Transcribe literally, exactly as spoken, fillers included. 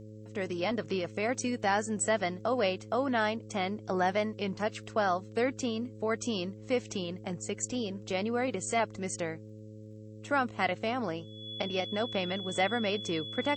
After the end of the affair two thousand seven, oh eight, oh nine, ten, eleven, In Touch twelve, thirteen, fourteen, fifteen, and sixteen, January to Sept Mister Trump had a family, and yet no payment was ever made to protect